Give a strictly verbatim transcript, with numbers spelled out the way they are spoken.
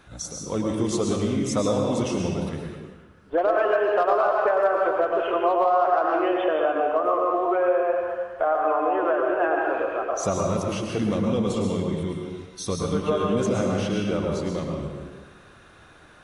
هستند. آقای دکتر صادقی سلام، روز شما بخیر. جناب ایجادی سلام عرض کردم خدمت شما و همه شنوندگان خوب برنامه وزین همسایه‌داران. سلامت باشید. خیلی ممنونم از شما آقای دکتر صادقی که مثل همیشه در حوزه ممنون.